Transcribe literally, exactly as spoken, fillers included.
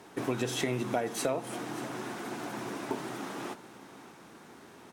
It will just change it by itself.